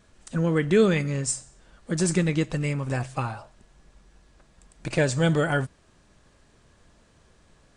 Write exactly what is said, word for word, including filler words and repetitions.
And what we're doing is we're just going to get the name of that file. Because remember, our